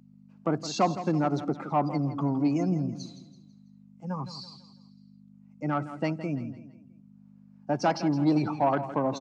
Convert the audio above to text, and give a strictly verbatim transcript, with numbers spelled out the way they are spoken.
but it's something that has become ingrained in us, in our thinking. That's actually really hard for us